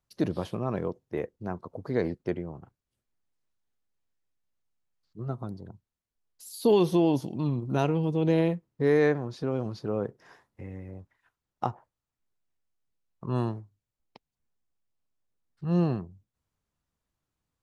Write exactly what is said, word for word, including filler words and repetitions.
来てる場所なのよって、なんか苔が言ってるような。そんな感じな。そうそうそう。うん、なるほどね。へえ、面白い、面白い。えー、あ、うん、うん。